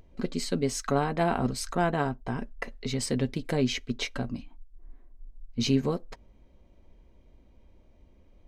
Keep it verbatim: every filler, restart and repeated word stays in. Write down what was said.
proti sobě skládá a rozkládá tak, že se dotýkají špičkami. Život